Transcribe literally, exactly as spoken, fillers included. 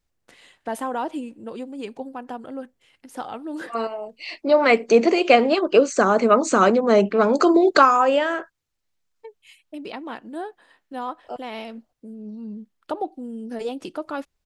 Và sau đó thì nội dung cái gì em cũng không quan tâm nữa luôn, em sợ lắm luôn. Ờ, nhưng mà chị thích cái cảm giác mà kiểu sợ thì vẫn sợ nhưng mà vẫn có muốn coi á. Em bị ám ảnh á. Đó là ừm, có một thời gian chị có coi